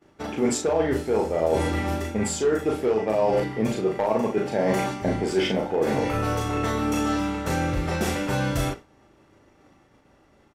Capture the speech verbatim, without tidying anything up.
To install your fill valve, insert the fill valve into the bottom of the tank and position accordingly.